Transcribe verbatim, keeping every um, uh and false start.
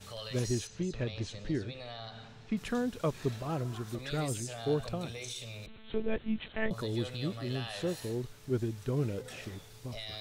that his feet had disappeared, he turned up the bottoms of the trousers four times, so that each ankle was neatly encircled with a donut-shaped buffer.